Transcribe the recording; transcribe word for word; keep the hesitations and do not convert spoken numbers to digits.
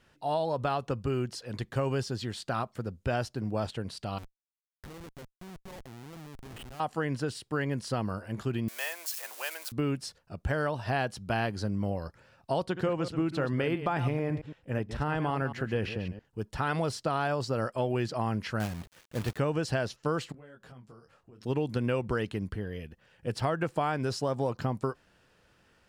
all about the boots, and Tecovas is your stop for the best in Western style. Offerings this spring and summer, including men's and women's boots, apparel, hats, bags, and more. All Tecovas boots are made by hand in a time-honored tradition with timeless styles that are always on trend. And Tecovas has first wear comfort with little to no break-in period. It's hard to find this level of comfort